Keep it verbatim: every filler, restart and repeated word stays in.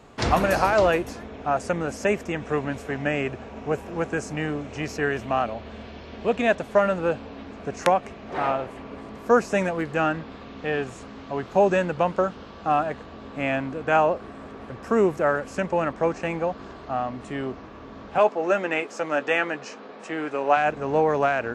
I'm going to highlight uh, some of the safety improvements we made with, with this new G-Series model. Looking at the front of the, the truck, uh, first thing that we've done is uh, we pulled in the bumper uh, and that improved our simple and approach angle um, to help eliminate some of the damage to the, lad the lower ladder.